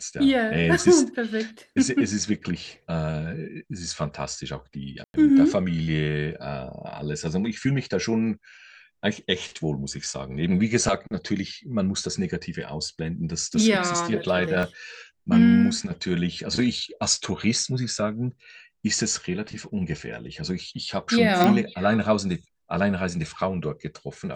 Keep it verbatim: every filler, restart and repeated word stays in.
Ja, ja. Äh, es ist, perfekt. Es, es ist wirklich, äh, es ist fantastisch, auch die äh, mhm. mit der Familie, äh, alles. Also ich fühle mich da schon eigentlich echt wohl, muss ich sagen. Eben, wie gesagt, natürlich, man muss das Negative ausblenden, das, das ja, existiert natürlich. leider. Man mhm. muss natürlich, also ich als Tourist, muss ich sagen, ist es relativ ungefährlich. Also ich, ich habe schon ja. viele alleinreisende, alleinreisende Frauen dort getroffen,